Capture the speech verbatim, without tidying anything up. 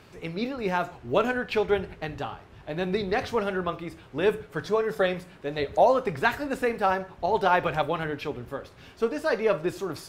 immediately have one hundred children and die. And then the next one hundred monkeys live for two hundred frames, then they all at exactly the same time all die but have one hundred children first. So this idea of this sort of